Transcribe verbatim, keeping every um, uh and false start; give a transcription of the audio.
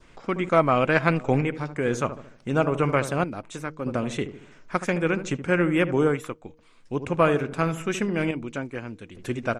쿠리가 마을의 한 공립학교에서 이날 오전 발생한 납치 사건 당시 학생들은 집회를 위해 모여 있었고 오토바이를 탄 수십 명의 무장괴함들이 들이닥쳐